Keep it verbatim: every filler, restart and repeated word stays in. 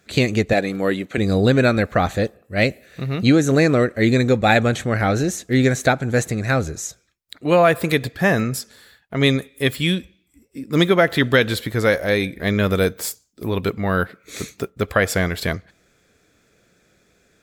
can't get that anymore. You're putting a limit on their profit, right? Mm-hmm. You as a landlord, are you going to go buy a bunch more houses, or are you going to stop investing in houses? Well, I think it depends. I mean, if you, let me go back to your bread just because I, I, I know that it's a little bit more the, the price I understand.